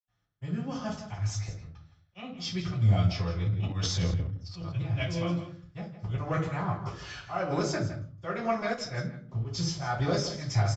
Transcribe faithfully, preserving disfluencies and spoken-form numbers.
Maybe we'll have to ask him. He should be coming out shortly or soon. So, yeah, next month. Yeah, we're gonna work it out. All right, well listen, thirty-one minutes in, which is fabulous, fantastic.